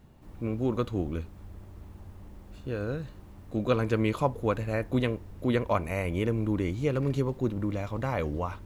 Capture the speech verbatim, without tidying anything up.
มึงพูดก็ถูกเลยเฮ้ยกูกำลังจะมีครอบครัวแท้ๆกูยังกูยังอ่อนแออย่างนี้เลยมึงดูดิเฮียแล้วมึงคิดว่ากูจะดูแลเขาได้หรอวะ